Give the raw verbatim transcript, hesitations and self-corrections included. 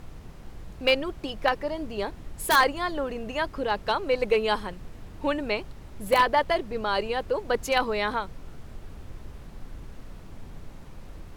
ਮੈਨੂੰ ਟੀਕਾਕਰਨ ਦੀਆਂ ਸਾਰੀਆਂ ਲੋੜੀਂਦੀਆਂ ਖ਼ੁਰਾਕਾਂ ਮਿਲ ਗਈਆਂ ਹਨ। ਹੁਣ ਮੈਂ ਜ਼ਿਆਦਾਤਰ ਬਿਮਾਰੀਆਂ ਤੋਂ ਬਚਿਆ ਹੋਇਆ ਹਾਂ।